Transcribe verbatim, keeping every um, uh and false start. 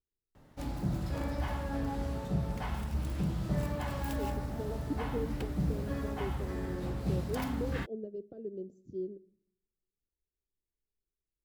On n'avait pas le même style.